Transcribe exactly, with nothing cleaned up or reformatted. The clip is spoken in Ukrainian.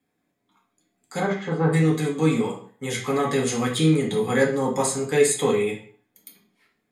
Краще загинути в бою, ніж конати в животінні другорядного пасенка історії.